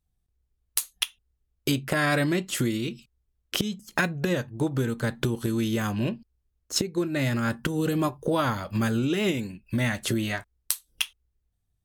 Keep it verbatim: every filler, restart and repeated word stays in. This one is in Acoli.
I kare me cwer, kic adek gubedo ka tuk I wi yamo ci guneno ature makwar maleng me acwiya.